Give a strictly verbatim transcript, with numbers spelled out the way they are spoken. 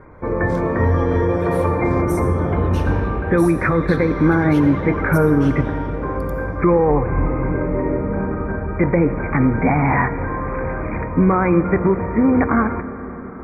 So we cultivate minds that code, draw, debate and dare. Minds that will soon ask